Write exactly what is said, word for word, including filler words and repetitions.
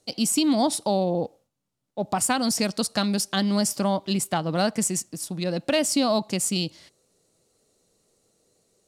hicimos o, o pasaron ciertos cambios a nuestro listado, ¿verdad? Que si subió de precio o que si